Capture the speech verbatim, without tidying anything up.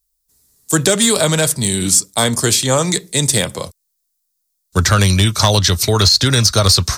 For W M N F News, I'm Chris Young in Tampa. Returning new College of Florida students got a surprise